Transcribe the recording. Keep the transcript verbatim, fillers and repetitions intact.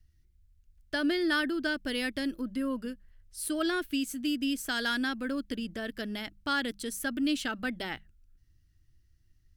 तमिलनाडु दा पर्यटन उद्योग सोलां फीसदी दी सालाना बढ़ौतरी दर कन्नै भारत च सभनें शा बड्डा ऐ।